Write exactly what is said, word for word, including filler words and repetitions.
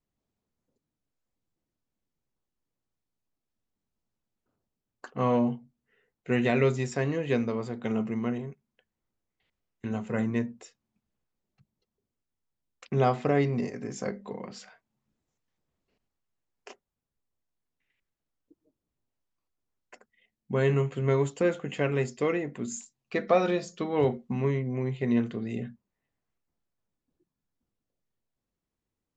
Oh, pero ya a los diez años ya andabas acá en la primaria, en en la Frainet. La Frainet, esa cosa. Bueno, pues me gustó escuchar la historia y pues qué padre, estuvo muy, muy genial tu día.